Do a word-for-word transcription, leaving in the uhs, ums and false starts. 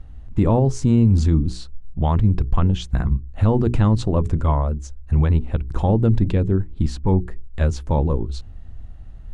The all-seeing Zeus, wanting to punish them, held a council of the gods, and when he had called them together, he spoke as follows.